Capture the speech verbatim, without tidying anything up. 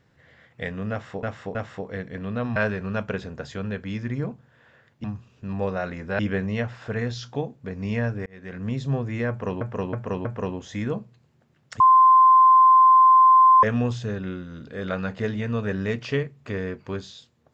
en una, fo una, fo una fo en una en una presentación de vidrio, modalidad, y venía fresco, venía de, del mismo día produ produ produ producido. Vemos el, el anaquel lleno de leche que pues